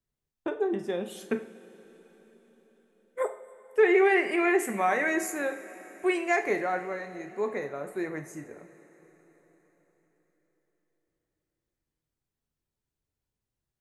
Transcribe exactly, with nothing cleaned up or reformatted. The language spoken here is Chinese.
的一件事。对，因为因为什么？因为是不应该给的，如果你多给了，所以会记得。